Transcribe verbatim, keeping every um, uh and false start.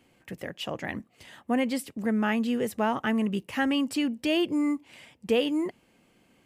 with their children. I want to just remind you as well, I'm going to be coming to Dayton. Dayton,